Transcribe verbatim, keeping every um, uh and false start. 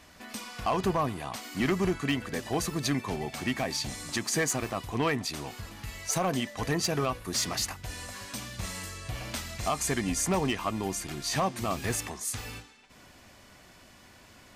アウトバーンやニュルブルクリンクで高速巡航を繰り返し熟成されたこのエンジンをさらにポテンシャルアップしました。アクセルに素直に反応するシャープなレスポンス。